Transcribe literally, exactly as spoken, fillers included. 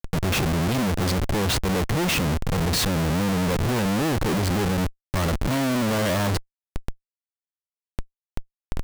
we should begin with is, of course, the location of the sermon, meaning that here in Luke it was given on a plain, whereas